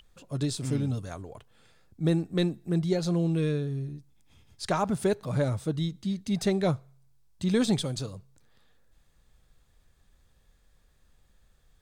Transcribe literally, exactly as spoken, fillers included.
Og det er selvfølgelig mm. noget værre lort. Men, men, men de er altså nogle øh, skarpe fætre her, fordi de, de tænker, de er løsningsorienterede.